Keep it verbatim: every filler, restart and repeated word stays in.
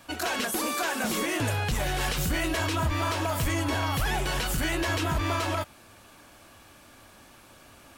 Sunkana, sunkana, vina. Vina mama, vina. Vina mama.